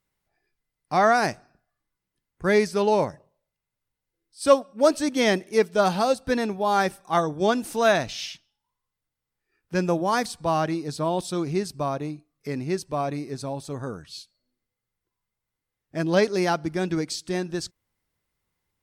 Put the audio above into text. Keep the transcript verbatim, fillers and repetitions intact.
All right. Praise the Lord. So once again, if the husband and wife are one flesh, then the wife's body is also his body, and his body is also hers. And lately I've begun to extend this